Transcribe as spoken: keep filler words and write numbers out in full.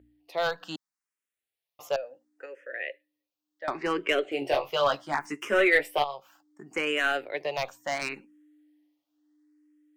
turkey. So go for it. Don't feel guilty and don't feel like you have to kill yourself the day of or the next day.